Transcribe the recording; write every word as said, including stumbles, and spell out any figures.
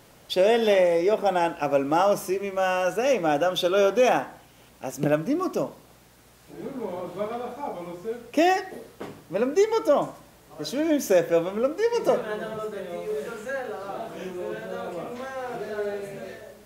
שואל יוחנן, אבל מה עושים עם הזה, עם האדם שלא יודע? אז מלמדים אותו. דבר הלכה, אבל עושה? כן, מלמדים אותו. יושבים עם ספר ומלמדים אותו.